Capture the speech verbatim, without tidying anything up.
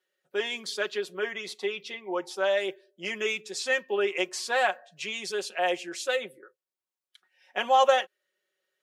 Things such as Moody's teaching would say you need to simply accept Jesus as your Savior. And while that